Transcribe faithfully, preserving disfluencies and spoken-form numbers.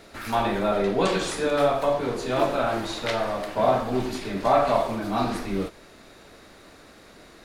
Man ir arī otrs papildus jautājums par būtiskiem pārkāpumiem amnestijos.